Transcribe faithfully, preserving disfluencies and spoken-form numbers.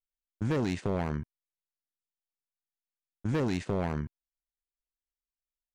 Villiform. Villiform.